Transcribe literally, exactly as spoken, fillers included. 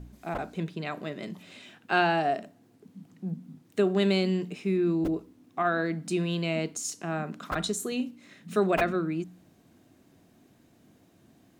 uh, pimping out women. Uh, the women who are doing it um, consciously for whatever reason